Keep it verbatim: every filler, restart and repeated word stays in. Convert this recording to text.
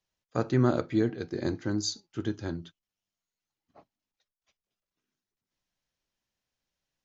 Fatima appeared at the entrance to the tent.